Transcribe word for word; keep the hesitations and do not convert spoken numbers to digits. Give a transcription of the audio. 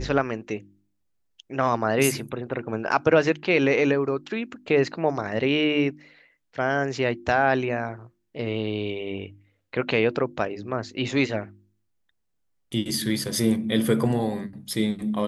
solamente. No, Madrid, cien Sí. por ciento recomendado. Ah, pero hacer que el, el Eurotrip, que es como Madrid, Francia, Italia, eh, creo que hay otro país más, y Suiza. Y Suiza, sí. Él fue como, sí,